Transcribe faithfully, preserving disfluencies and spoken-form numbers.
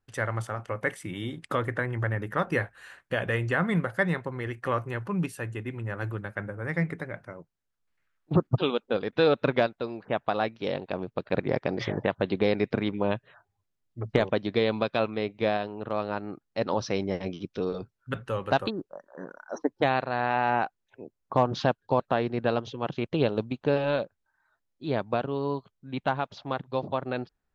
bicara masalah proteksi, kalau kita nyimpannya di cloud ya nggak ada yang jamin. Bahkan yang pemilik cloudnya pun bisa jadi menyalahgunakan datanya kan kita nggak tahu. Betul, betul. Itu tergantung siapa lagi ya yang kami pekerjakan di sini. Ya, Siapa juga yang diterima, betul, siapa juga yang bakal megang ruangan N O C-nya gitu. betul, betul. Tapi eh, secara konsep kota ini dalam smart city ya lebih ke, iya baru di tahap smart governance